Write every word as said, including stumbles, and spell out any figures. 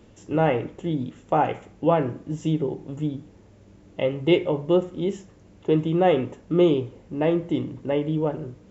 nine three five one zero V and date of birth is twenty ninth May nineteen ninety one